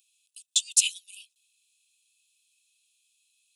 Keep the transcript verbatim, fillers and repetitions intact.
Do tell me.